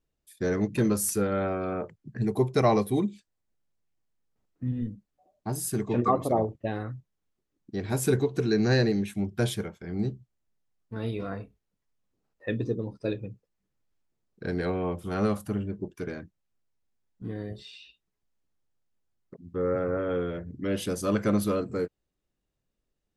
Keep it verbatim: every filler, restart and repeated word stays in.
يعني ممكن بس آه، هليكوبتر على طول. مم. حاسس عشان هليكوبتر أسرع بصراحة. وبتاع. يعني حاسس هليكوبتر لأنها يعني مش منتشرة، فاهمني؟ أيوه أيوه. تحب تبقى مختلف أنت. يعني اه فأنا بختار الهليكوبتر يعني. ماشي. ب... ماشي، هسألك أنا سؤال طيب.